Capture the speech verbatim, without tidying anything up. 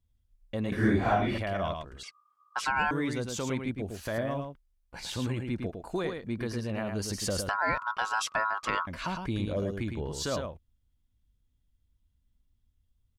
and they create copycat authors. So the reason that so many people fail, so many people quit because they didn't have the success and copying other people. So